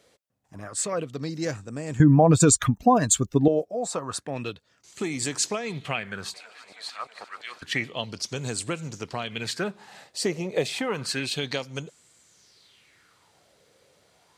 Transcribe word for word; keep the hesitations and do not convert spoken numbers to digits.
And outside of the media, the man who monitors compliance with the law also responded. Please explain, Prime Minister. The Chief Ombudsman has written to the Prime Minister seeking assurances her government